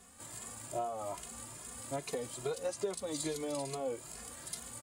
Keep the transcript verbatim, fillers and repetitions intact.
Uh, okay, so that's definitely a good mental note.